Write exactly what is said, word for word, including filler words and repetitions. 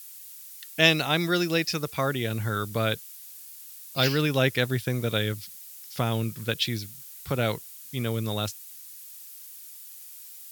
And I'm really late to the party on her, but I really like everything that I have found that she's put out, you know, in the last